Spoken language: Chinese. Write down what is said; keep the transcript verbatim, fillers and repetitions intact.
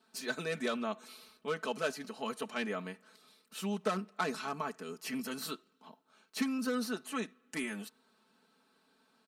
是安尼念啦，我也搞不太清楚，后来做拍念的。苏丹艾哈迈德清真寺，好，清真寺最典